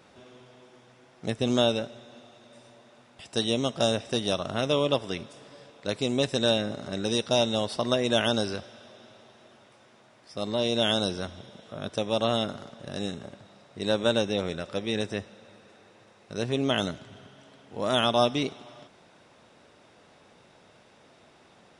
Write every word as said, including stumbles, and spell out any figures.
مثل ماذا؟ احتجم قال احتجر، هذا هو لفظي. لكن مثل الذي قال لو صلى إلى عنزة، صلى إلى عنزة واعتبرها يعني إلى بلده وإلى قبيلته، هذا في المعنى. وأعرابي